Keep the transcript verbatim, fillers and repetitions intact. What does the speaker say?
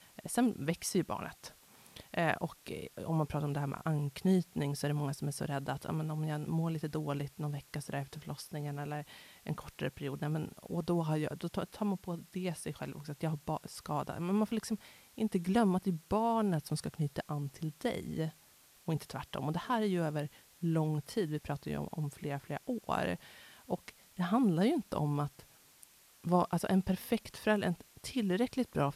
Sen växer ju barnet. Eh, och om man pratar om det här med anknytning så är det många som är så rädda att ja, men om jag mår lite dåligt någon vecka så där efter förlossningen eller en kortare period, nej, men, och då, har jag, då tar man på det sig själv också att jag har ba- skada. Men man får liksom inte glömma att det är barnet som ska knyta an till dig och inte tvärtom. Och det här är ju över lång tid, vi pratar ju om, om flera, flera år. Och det handlar ju inte om att vara alltså en perfekt förälder, en tillräckligt bra